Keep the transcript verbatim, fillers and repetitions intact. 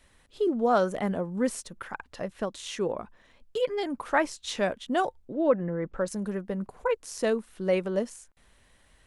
He was an aristocrat, I felt sure. Even in Christchurch, no ordinary person could have been quite so flavourless.